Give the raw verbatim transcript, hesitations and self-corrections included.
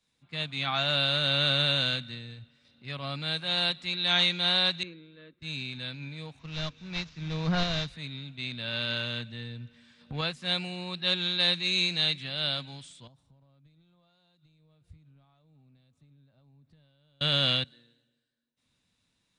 كبعاد إرم ذات العماد التي لم يخلق مثلها في البلاد وثمود الذين جابوا الصخر بالواد وفرعون ذي الأوتاد